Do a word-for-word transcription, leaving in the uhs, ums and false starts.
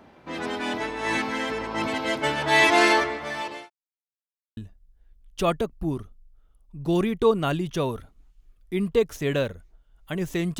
Chatakpur, गोरीटो नालीचौर, intake shader आणि सेंचर